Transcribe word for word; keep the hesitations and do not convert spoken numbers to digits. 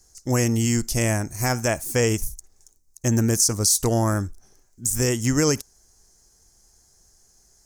when you can have that faith in the midst of a storm that you really